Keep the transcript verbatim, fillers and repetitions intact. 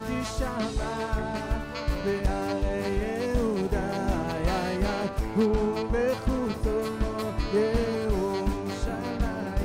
תשמע בערי יהודה, ובחוצות ירושלים.